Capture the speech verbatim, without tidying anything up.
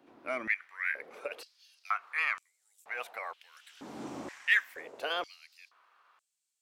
I don't mean to brag, but I am the world's best car park. Every time I